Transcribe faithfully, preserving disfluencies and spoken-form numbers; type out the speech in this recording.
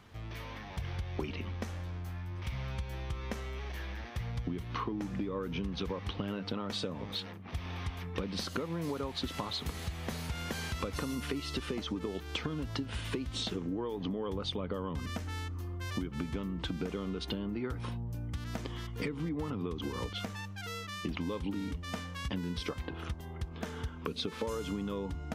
waiting. We have probed the origins of our planet and ourselves by discovering what else is possible, by coming face to face with alternative fates of worlds more or less like our own. We have begun to better understand the Earth. Every one of those worlds is lovely and instructive. But so far as we know,